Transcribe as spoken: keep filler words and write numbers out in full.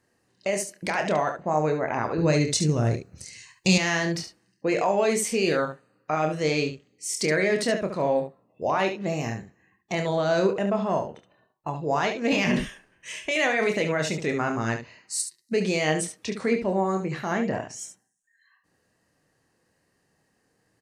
it got dark while we were out. We waited too late. And we always hear of the stereotypical white van. And lo and behold, a white van, you know, everything rushing through my mind, begins to creep along behind us.